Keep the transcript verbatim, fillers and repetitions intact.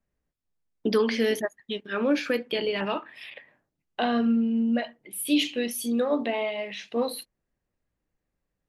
Donc, euh, ça serait vraiment chouette d'aller là-bas. Euh, Si je peux, sinon, ben, je pense.